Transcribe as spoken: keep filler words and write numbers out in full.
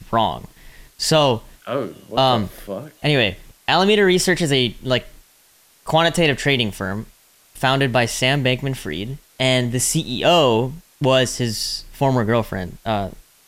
wrong. So, oh, what um, the fuck? Anyway, Alameda Research is a like quantitative trading firm founded by Sam Bankman-Fried, and the C E O was his former girlfriend, uh,